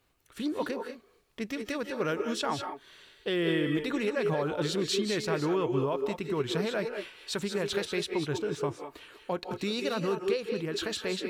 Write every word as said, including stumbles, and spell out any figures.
Fint, okay. Det, det, det, var, det var da et udsagn. Øh, men det kunne de heller ikke holde. Og det som en teenager har lovet at rydde op, det, det gjorde de så heller ikke. Så fik vi halvtreds basispunkter i stedet for. Og, og det er ikke, der er noget galt med de halvtreds